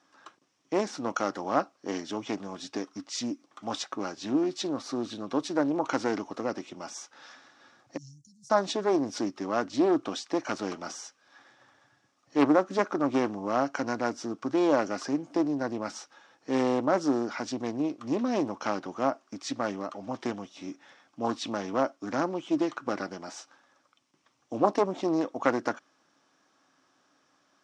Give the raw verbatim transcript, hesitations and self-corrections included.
エースのカードは、えー、条件に応じていちもしくはじゅういちの数字のどちらにも数えることができます。さん種類については自由として数えます。えー、ブラックジャックのゲームは必ずプレイヤーが先手になります。えー、まずはじめににまいのカードがいちまいは表向き、もういちまいは裏向きで配られます。表向きに置かれた